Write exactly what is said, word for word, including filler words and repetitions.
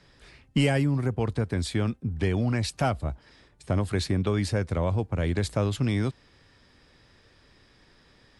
Y hay un reporte, atención, de una estafa. Están ofreciendo visa de trabajo para ir a Estados Unidos.